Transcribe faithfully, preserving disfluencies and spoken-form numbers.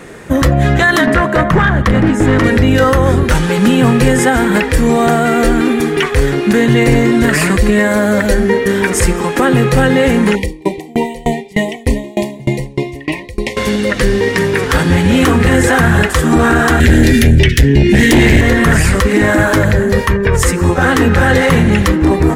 Yanatoka kwake akisema ndio. Ameniongeza hatua, mbele nasogea, siko pale pale nilipokuwa jana. Ameniongeza hatua, mbele nasogea, siko pale pale nilipokuwa